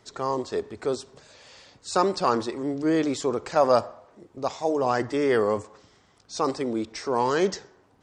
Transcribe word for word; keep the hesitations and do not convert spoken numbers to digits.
can't it? Because sometimes it can really sort of cover the whole idea of something we tried